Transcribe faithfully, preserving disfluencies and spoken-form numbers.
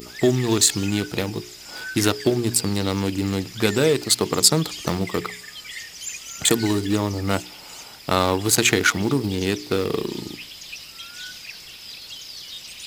помнилось мне прям вот и запомнится мне на многие-многие года, это сто процентов, потому как все было сделано на а, высочайшем уровне, и это